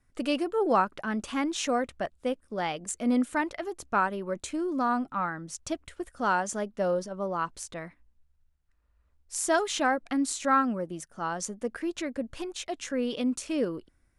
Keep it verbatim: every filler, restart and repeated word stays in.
The Gegebu walked on ten short but thick legs, and in front of its body were two long arms tipped with claws like those of a lobster. So sharp and strong were these claws that the creature could pinch a tree in two,